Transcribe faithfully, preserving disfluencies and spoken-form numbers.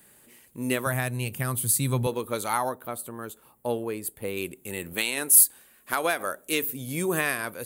Never had any accounts receivable because our customers always paid in advance. However, if you have a